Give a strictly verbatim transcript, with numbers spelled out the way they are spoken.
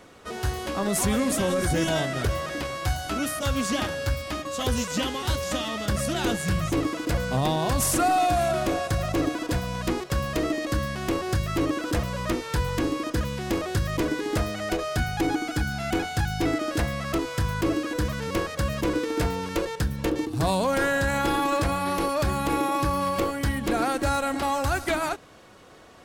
اما سیروس آوری پیمان روستا میشه شازی جماعت شاه منصور عزیز آسا